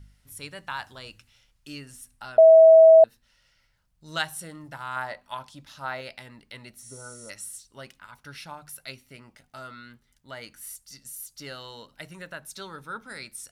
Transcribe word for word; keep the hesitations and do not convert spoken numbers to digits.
say that that like is a lesson that Occupy and and its various like aftershocks, I think um like st- still I think that that still reverberates